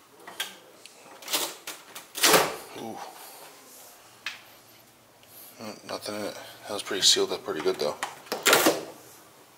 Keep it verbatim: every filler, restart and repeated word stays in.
Ooh. Nothing in it. That was pretty sealed up pretty good though.